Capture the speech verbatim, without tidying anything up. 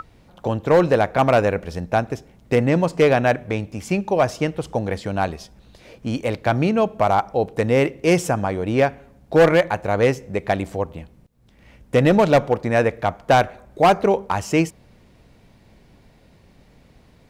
control de la Cámara de Representantes, tenemos que ganar veinticinco asientos congresionales. Y el camino para obtener esa mayoría corre a través de California. Tenemos la oportunidad de captar cuatro a seis